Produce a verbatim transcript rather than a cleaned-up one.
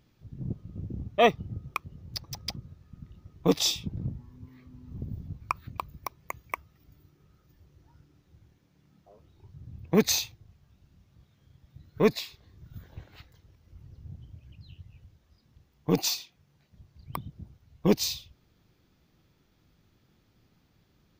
에이. 그렇지. 그렇지. 그렇지. 그렇지. 그렇지.